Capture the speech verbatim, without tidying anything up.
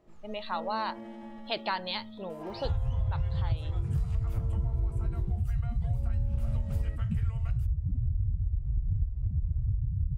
ได้ไหมคะว่าเหตุการณ์เนี้ยหนูรู้สึกกับใคร